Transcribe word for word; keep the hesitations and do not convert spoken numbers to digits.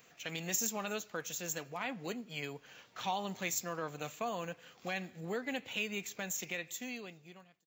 I mean, this is one of those purchases that why wouldn't you call and place an order over the phone when we're going to pay the expense to get it to you and you don't have to